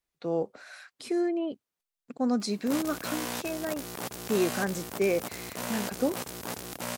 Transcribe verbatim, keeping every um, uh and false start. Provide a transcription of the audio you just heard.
と、急にこの自分は関係ないっていう感じって、なんかどっ